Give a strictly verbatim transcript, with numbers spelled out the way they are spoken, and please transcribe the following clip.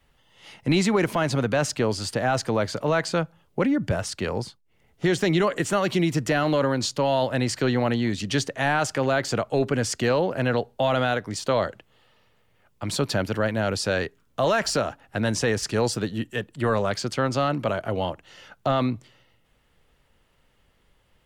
An easy way to find some of the best skills is to ask Alexa, Alexa, what are your best skills? Here's the thing, you don't, it's not like you need to download or install any skill you want to use. You just ask Alexa to open a skill and it'll automatically start. I'm so tempted right now to say, Alexa, and then say a skill so that you, it, your Alexa turns on, but I, I won't. Um,